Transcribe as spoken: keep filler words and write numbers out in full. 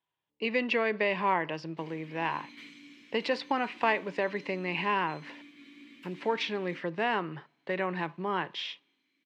Even Joy Behar doesn't believe that. They just want to fight with everything they have. Unfortunately for them, they don't have much.